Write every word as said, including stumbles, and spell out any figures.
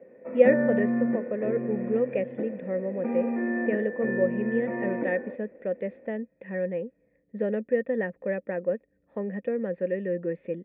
ইয়াৰ সদস্যসকলৰ উগ্ৰ কেথলিক ধৰ্মমতে তেওঁলোকক বহেমিয়ান আৰু তাৰ পিছত প্ৰটেষ্টাণ্ট ধাৰণাই জনপ্ৰিয়তা লাভ কৰা প্ৰাগত সংঘাতৰ মাজলৈ লৈ গৈছিল।